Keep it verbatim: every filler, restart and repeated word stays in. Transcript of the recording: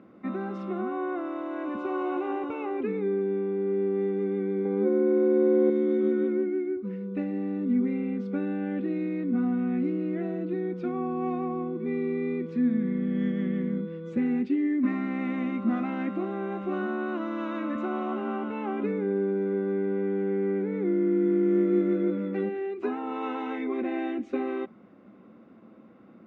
Said you make my life worthwhile, it's all about you. And I would answer